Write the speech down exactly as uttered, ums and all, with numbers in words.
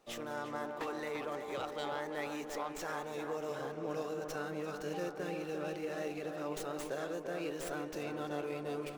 شونم من کل ایران یه وقت به من نگید تو هم تنهایی برو من مراقبتم یه وقت دلت نگیره ولی اگه گرفت حواسم از دردت نگیره سمت اینا نرو اینه